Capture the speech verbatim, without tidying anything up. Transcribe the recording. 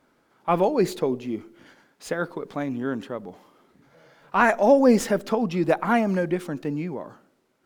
I've always told you, Sarah, quit playing, you're in trouble. I always have told you that I am no different than you are.